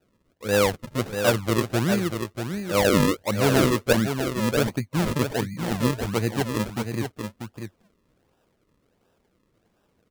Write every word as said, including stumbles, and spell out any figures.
або